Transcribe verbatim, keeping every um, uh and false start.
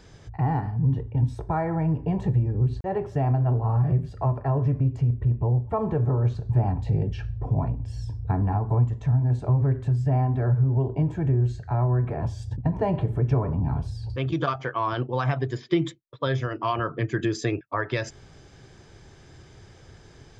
and inspiring interviews that examine the lives of L G B T people from diverse vantage points. I'm now going to turn this over to Xander, who will introduce our guest. And thank you for joining us. Thank you, Doctor An. Well, I have the distinct pleasure and honor of introducing our guest.